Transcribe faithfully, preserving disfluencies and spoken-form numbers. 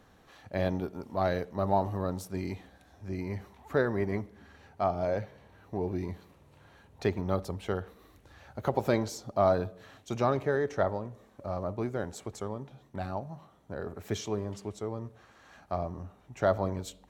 And my my mom, who runs the the prayer meeting, uh, will be taking notes, I'm sure. A couple things. Uh, so John and Carrie are traveling. Um, I believe they're in Switzerland now. They're officially in Switzerland. Um, traveling is